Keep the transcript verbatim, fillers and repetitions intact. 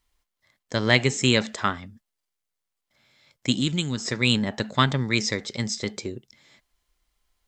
The Legacy of Time. The evening was serene at the Quantum Research Institute.